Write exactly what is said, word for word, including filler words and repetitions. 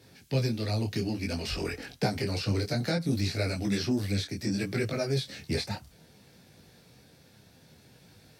poden donar el que vulguin amb el sobre. Tanquen el sobre tancat i ho deixaran amb unes urnes que tindrem preparades i ja està.